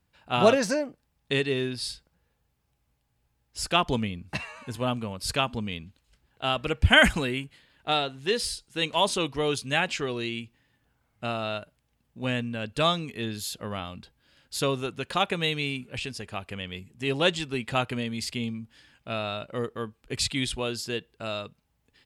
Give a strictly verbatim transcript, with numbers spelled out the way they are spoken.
Uh, what is it? It is scopolamine is what I'm going. Scopolamine. Uh, but apparently, uh, this thing also grows naturally uh, when uh, dung is around. So the the cockamamie, I shouldn't say cockamamie, the allegedly cockamamie scheme uh, or, or excuse was that uh,